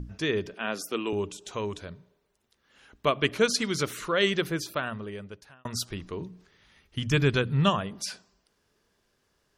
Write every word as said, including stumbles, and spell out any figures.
did as the Lord told him. But because he was afraid of his family and the townspeople, he did it at night